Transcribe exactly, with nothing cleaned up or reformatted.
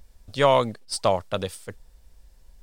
Jag startade för